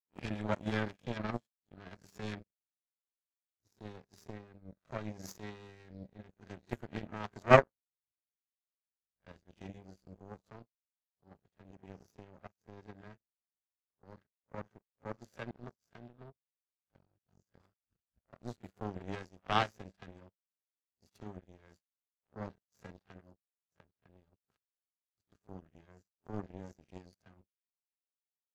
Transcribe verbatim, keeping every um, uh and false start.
usually what year it came out. You know, it has the same, same, same coins, the same, with a different mint mark as well. There's Virginia with some gold on. I'm not pretending to be able to see what that says in there. What was Centennial? Centennial? That must be four hundred years. You buy Centennial, it's two hundred years. What Centennial? Centennial. four hundred years. four hundred years of Jamestown.